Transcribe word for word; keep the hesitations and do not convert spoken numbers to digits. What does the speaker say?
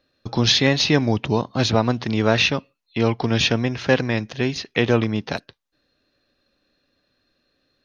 La consciència mútua es va mantenir baixa i el coneixement ferm entre ells era limitat.